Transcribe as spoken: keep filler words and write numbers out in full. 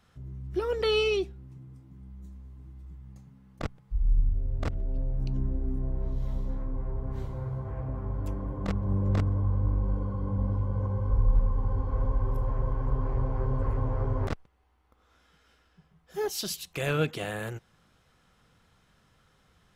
Blondie! Let's just go again.